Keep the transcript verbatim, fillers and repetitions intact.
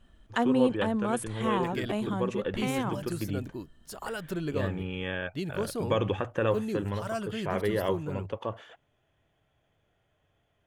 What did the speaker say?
I الدكتور هو mean, I بيعتمد must إن هو have a يكون برضه hundred قديم దీన్ని pounds. الدكتور جديد చూసినందుకు చాలా థ్రిల్గా ఉంది يعني آه، దీనికోసం برضه حتى لو కొన్ని في المناطق వారాలుగా ఎదురు الشعبية చూస్తూ أو في ఉన్నాను منطقة